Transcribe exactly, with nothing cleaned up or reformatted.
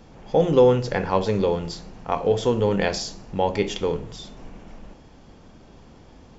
Home loans and housing loans are also known as mortgage loans